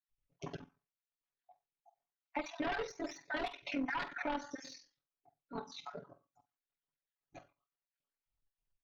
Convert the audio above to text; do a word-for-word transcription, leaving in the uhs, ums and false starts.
I've noticed the stomach cannot cross this obstacle.